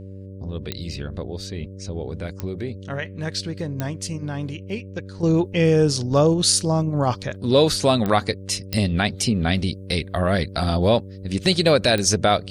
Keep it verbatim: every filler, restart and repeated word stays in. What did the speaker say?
a little bit easier, but we'll see. So what would that clue be? All right, next week in nineteen ninety-eight, the clue is Low Slung Rocket. Low Slung Rocket in nineteen ninety-eight. All right, uh, well, if you think you know what that is about,